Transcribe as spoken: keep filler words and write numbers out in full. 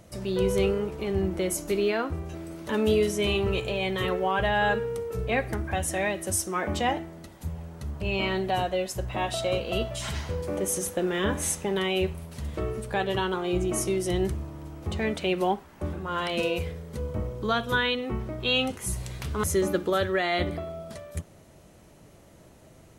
to be using in this video. I'm using an Iwata air compressor. It's a SmartJet, and uh, there's the Pache H. This is the mask, and I've got it on a Lazy Susan turntable. My Bloodline inks. This is the Blood Red